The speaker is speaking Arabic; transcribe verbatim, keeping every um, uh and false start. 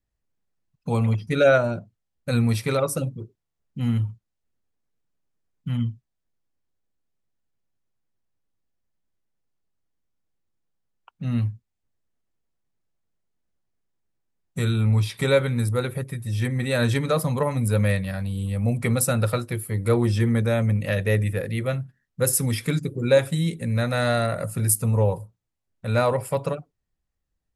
هو المشكلة المشكلة أصلا في... مم. مم. مم. المشكلة بالنسبة لي في حتة الجيم دي، أنا الجيم ده أصلا بروحه من زمان، يعني ممكن مثلا دخلت في جو الجيم ده من إعدادي تقريبا. بس مشكلتي كلها فيه إن أنا في الاستمرار، اللي أنا أروح فترة